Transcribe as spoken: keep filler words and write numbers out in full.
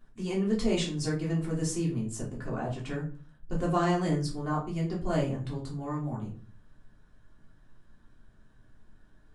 "The invitations are given for this evening," said the coadjutor, "but the violins will not begin to play until tomorrow morning."